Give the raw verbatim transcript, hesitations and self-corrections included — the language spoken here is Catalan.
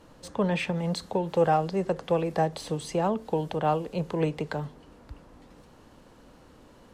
Coneixements culturals i d'actualitat social, cultural i política.